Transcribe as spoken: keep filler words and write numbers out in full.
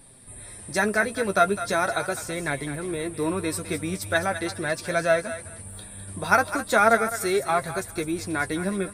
जानकारी के मुताबिक चार अगस्त से नॉटिंघम में दोनों देशों के बीच पहला टेस्ट मैच खेला जाएगा। भारत को चार अगस्त से आठ अगस्त के बीच नॉटिंघम में